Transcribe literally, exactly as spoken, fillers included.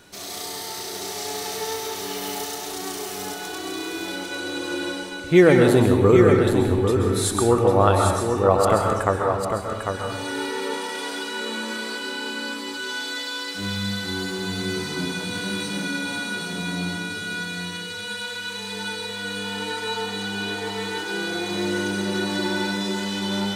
Here I'm using a rotary to score the line where I'll start the card. I'll start the card.